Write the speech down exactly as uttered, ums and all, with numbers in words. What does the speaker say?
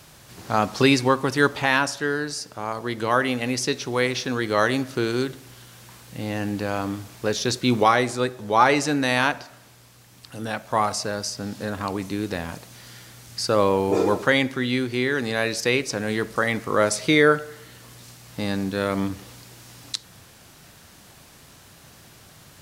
Uh, please work with your pastors uh, regarding any situation regarding food. And um, let's just be wise, wise in that, in that process and, and how we do that. So we're praying for you here in the United States. I know you're praying for us here. And um,